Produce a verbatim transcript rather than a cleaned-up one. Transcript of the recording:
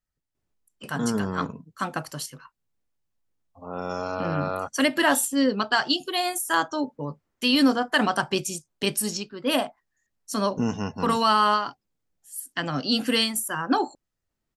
って感じかな、うん、感覚としては。うん、それプラス、またインフルエンサー投稿っていうのだったらまた別、別軸で、そのフォロワー、あの、インフルエンサーの